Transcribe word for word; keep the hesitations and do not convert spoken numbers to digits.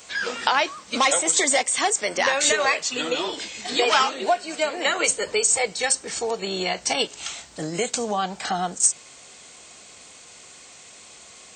I, my sister's ex-husband, actually. No, no, actually no, me. No. You, well, what you don't know is that they said just before the uh, take, the little one can't